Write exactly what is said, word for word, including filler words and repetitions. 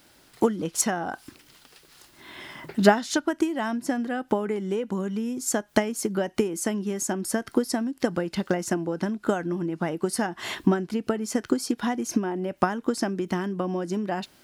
उल्लेख छ। राष्ट्रपति रामचन्द्र पौडेलले भोलि सत्ताइस गते संघीय संसदको संयुक्त बैठकलाई सम्बोधन गर्नुहुने भएको छ। मन्त्री परिषदको सिफारिसमा नेपालको संविधान बमोजिम राष्ट्र